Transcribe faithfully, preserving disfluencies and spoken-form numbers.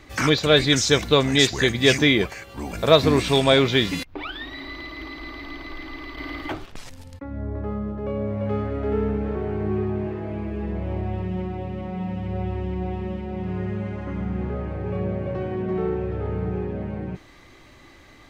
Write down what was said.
Мы сразимся в том месте, где ты разрушил мою жизнь.